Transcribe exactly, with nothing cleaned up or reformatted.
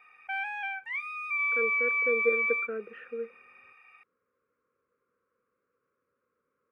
концерт Надежды Кадышевой.